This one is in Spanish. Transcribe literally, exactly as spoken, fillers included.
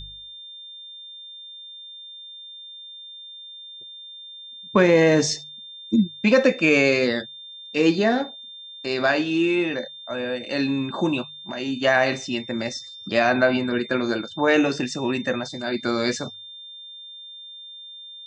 Pues fíjate que ella eh, va a ir eh, en junio, va a ir ya el siguiente mes. Ya anda viendo ahorita lo de los vuelos, el seguro internacional y todo eso.